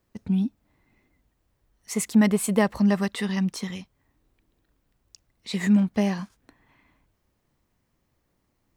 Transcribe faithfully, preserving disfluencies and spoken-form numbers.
cette nuit, c'est ce qui m'a décidé à prendre la voiture et à me tirer. J'ai vu mon père.